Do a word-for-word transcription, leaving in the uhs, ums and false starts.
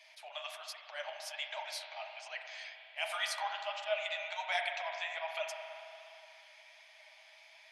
It's one of the first things Brad Holmes said he noticed about him. It was like, after he scored a touchdown, he didn't go back and talk to the offensive